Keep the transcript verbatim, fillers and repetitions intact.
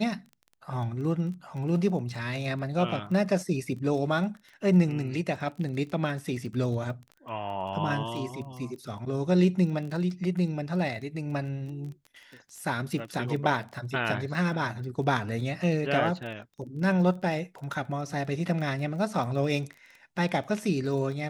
เนี่ยของรุ่นของรุ่นที่ผมใช้ไงมันก็แบบน่าจะสี่สิบโลมั้งเอ้ยหนึ่ง หนึ่งลิตรอะครับหนึ่งลิตรประมาณสี่สิบโลครับอ๋อประมาณสี่สิบ สี่สิบสองโลก็ลิตรนึงมันเท่าลิตรลิตรนึงมันเท่าไหร่ลิตรนึงมันสามสิบ สามสิบบาทสามสิบ สามสิบห้าบาทสามสิบกว่าบาทอะไรเงี้ยเออแต่ว่าผมนั่งรถไปผมขับมอเตอร์ไซค์ไปที่ทำงานเงี้ยมันก็สองโลเองไปกลับก็สี่โลเงี้ย